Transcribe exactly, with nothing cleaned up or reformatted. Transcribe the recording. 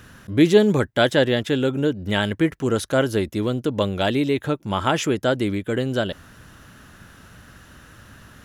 बिजन भट्टाचार्याचें लग्न ज्ञानपीठ पुरस्कार जैतिवंत बंगाली लेखक महाश्वेता देवीकडेन जालें.